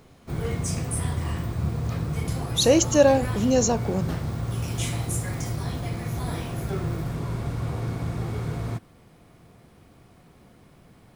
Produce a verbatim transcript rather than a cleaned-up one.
шестеро вне закона.